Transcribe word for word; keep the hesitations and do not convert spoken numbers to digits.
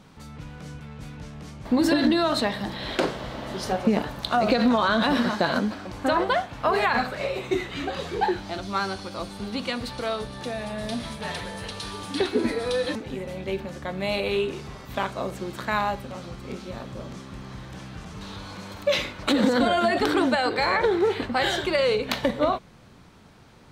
Moeten we het nu al zeggen? Je staat er ja. Oh. Ik heb hem al aangestaan. Tanden? Oh ja. En op maandag wordt altijd het weekend besproken. Iedereen leeft met elkaar mee. Vraagt altijd hoe het gaat. En als het is, ja dan... Het is gewoon een leuke groep bij elkaar. Hartstikke leuk.